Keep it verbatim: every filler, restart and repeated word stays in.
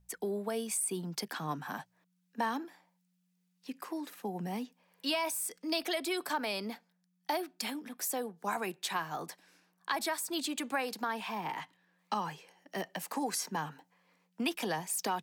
always seemed to calm her. Ma'am, you called for me? Yes, Nicola, do come in. Oh, don't look so worried, child. I just need you to braid my hair. Aye, uh, of course, ma'am. Nicola started